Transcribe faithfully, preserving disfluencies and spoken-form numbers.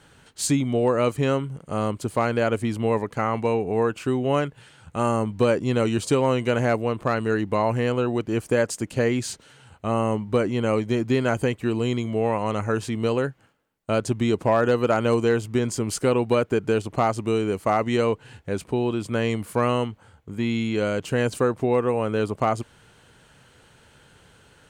see more of him um, to find out if he's more of a combo or a true one. Um, but, you know, you're still only going to have one primary ball handler with if that's the case. Um, but, you know, th- then I think you're leaning more on a Hersey Miller uh, to be a part of it. I know there's been some scuttlebutt that there's a possibility that Fabio has pulled his name from the uh, transfer portal, and there's a possibility